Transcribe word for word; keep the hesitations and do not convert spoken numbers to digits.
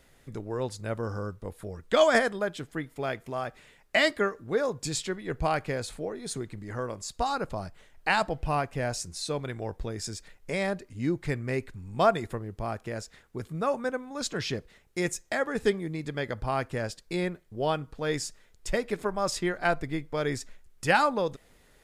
the world's never heard before. Go ahead and let your freak flag fly. Anchor will distribute your podcast for you so it can be heard on Spotify, Apple Podcasts, and so many more places. And you can make money from your podcast with no minimum listenership. It's everything you need to make a podcast in one place. Take it from us here at the Geek Buddies. Download the